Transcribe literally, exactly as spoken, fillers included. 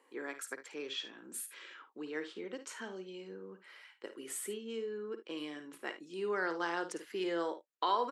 your expectations. We are here to tell you that we see you and that you are allowed to feel all